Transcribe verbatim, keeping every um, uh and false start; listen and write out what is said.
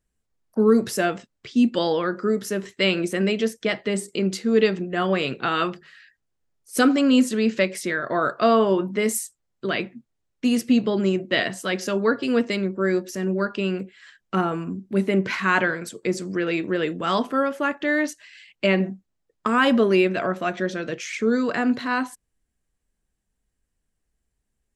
groups of people or groups of things, and they just get this intuitive knowing of something needs to be fixed here, or, oh, this, like, these people need this. Like, so working within groups and working um, within patterns is really, really well for reflectors. And I believe that reflectors are the true empaths.